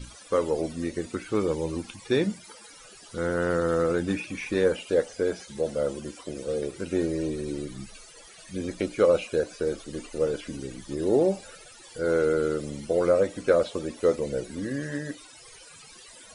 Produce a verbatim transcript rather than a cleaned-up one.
pas avoir oublié quelque chose avant de vous quitter. Euh, les fichiers H T Access, bon ben vous les trouverez, les, les écritures H T Access, vous les trouverez à la suite de la vidéo. Euh, bon, la récupération des codes, on a vu.